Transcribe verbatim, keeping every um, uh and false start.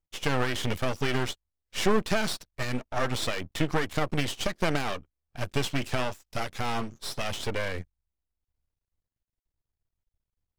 generation of health leaders, SureTest and Artisight, two great companies. Check them out at thisweekhealth dot com slash today.